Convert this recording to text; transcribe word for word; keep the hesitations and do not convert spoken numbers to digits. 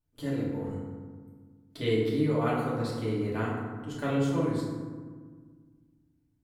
Και λοιπόν, και εκεί ο άρχοντας και η Ειρά τους καλωσόρισαν.